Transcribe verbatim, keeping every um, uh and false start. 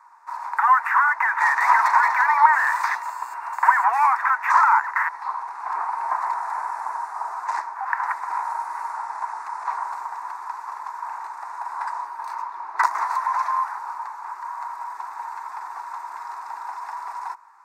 Our truck is hit. It could break any minute. We've lost a truck.